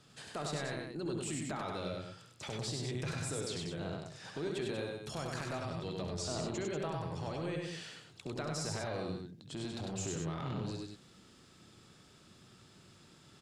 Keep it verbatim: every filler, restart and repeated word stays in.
到现在那么巨大的同性恋大社群呢，我就觉得突然看到很多东西，我觉得没有到很厚，因为我当时还有就是同学嘛，或是